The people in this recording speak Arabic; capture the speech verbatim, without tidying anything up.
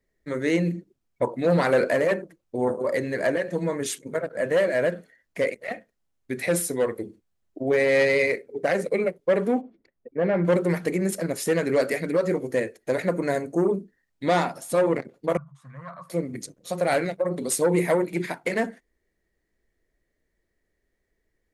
ما بين حكمهم على الآلات و- وإن الآلات هم مش مجرد أداة، الآلات كائنات بتحس برضو. وكنت عايز أقول لك برضو إن أنا برضو محتاجين نسأل نفسنا دلوقتي، إحنا دلوقتي روبوتات، طب إحنا كنا هنكون مع ثورة مرة صناعية أصلا بتسبب خطر علينا برضو، بس هو بيحاول يجيب حقنا.